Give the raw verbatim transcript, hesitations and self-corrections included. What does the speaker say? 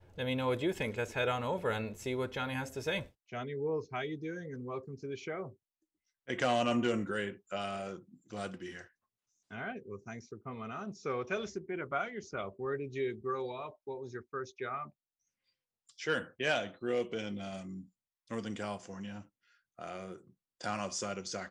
Let me know what you think. Let's head on over and see what Johnny has to say. Johnny Wolf, how you doing? And welcome to the show. Hey, Colin, I'm doing great. Uh, glad to be here. All right. Well, thanks for coming on. So tell us a bit about yourself. Where did you grow up? What was your first job? Sure. Yeah, I grew up in um, Northern California, uh, town outside of Sacramento.